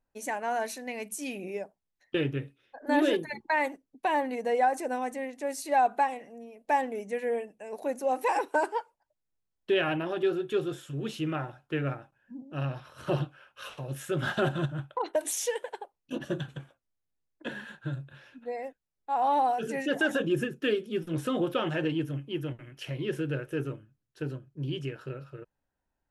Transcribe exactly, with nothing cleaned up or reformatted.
你想到的是那个寄语，对对，因那是对为伴伴侣的要求的话，就是就需要伴你伴侣就是呃会做饭吗？对啊，然后就是就是熟悉嘛，对吧？啊，好好吃嘛。好吃，对，哦，就是这这这是你是对一种生活状态的一种一种潜意识的这种这种理解和和。